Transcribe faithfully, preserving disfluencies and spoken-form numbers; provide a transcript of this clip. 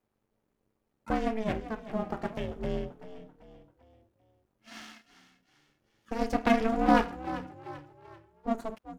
ก็ยังไม่เห็นทำตัวปกติดีใครจะไปรู้ล่ะว่าเขา